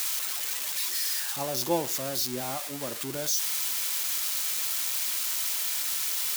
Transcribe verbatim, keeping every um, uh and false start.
A les golfes hi ha obertures